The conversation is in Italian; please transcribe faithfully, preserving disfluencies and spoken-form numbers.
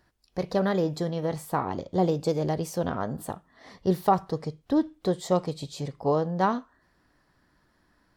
perché è una legge universale, la legge della risonanza, il fatto che tutto ciò che ci circonda